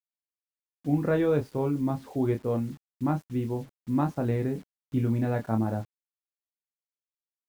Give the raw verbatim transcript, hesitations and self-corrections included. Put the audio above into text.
Un rayo de sol más juguetón, más vivo, más alegre, ilumina la cámara.